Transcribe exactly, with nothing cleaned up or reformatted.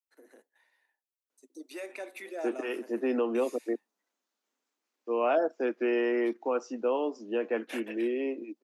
C'était bien calculé à la C'était fin. c'était une ambiance assez ouais, c'était coïncidence, bien calculé,